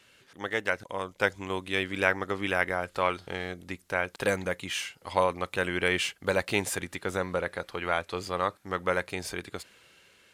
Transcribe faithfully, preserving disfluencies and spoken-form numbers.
Meg egyáltalán a technológiai világ, meg a világ által ö, diktált trendek is haladnak előre, és belekényszerítik az embereket, hogy változzanak, meg belekényszerítik azt.